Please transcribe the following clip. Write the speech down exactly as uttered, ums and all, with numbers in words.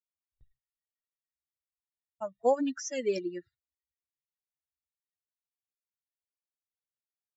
Полковник Савельев.